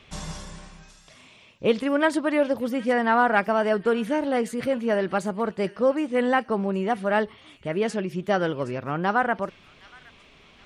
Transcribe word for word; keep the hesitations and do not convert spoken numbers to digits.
El Tribunal Superior de Justicia de Navarra acaba de autorizar la exigencia del pasaporte COVID en la comunidad foral que había solicitado el Gobierno. Navarra por